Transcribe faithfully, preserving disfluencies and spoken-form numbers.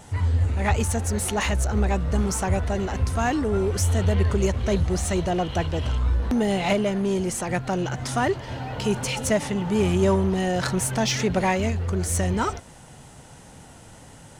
رئيسة مصلحة أمراض الدم وسرطان الأطفال وأستاذة بكلية الطب والصيدلة بالدار البيضاء. يوم عالمي لسرطان الأطفال كيتحتفل به يوم خمسطاش فبراير كل سنة.